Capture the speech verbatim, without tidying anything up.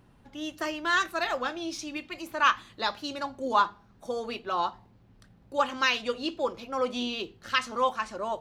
ดีใจมากจะได้แบบว่ามีชีวิตเป็นอิสระแล้วพี่ไม่ต้องกลัวโควิดหรอกลัวทำไมอยู่ญี่ปุ่นเทคโนโลยีฆ่าเชื้อโรคฆ่าเชื้อโรค